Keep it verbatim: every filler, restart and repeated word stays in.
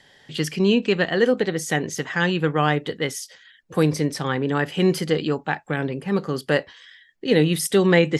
Just can you give a little bit of a sense of how you've arrived at this point in time? You know, I've hinted at your background in chemicals, but, you know, you've still made this